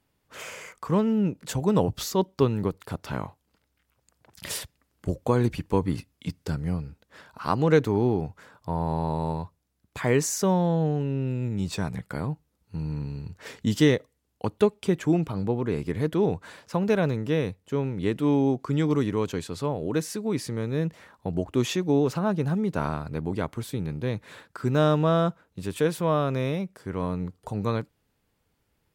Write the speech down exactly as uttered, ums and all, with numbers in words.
그런 적은 없었던 것 같아요. 목 관리 비법이 있다면 아무래도 어, 발성이지 않을까요? 음, 이게 어떻게 좋은 방법으로 얘기를 해도 성대라는 게 좀 얘도 근육으로 이루어져 있어서 오래 쓰고 있으면은 어, 목도 쉬고 상하긴 합니다. 네, 목이 아플 수 있는데 그나마 이제 최소한의 그런 건강을